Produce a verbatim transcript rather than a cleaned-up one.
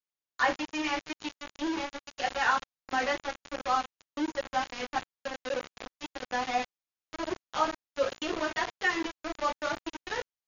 आज चीजें ऐसी चीजें हैं कि अगर आप मर्डर करते हो तो आप नहीं सजा है, सजा है। तो और तो ये हो सकता है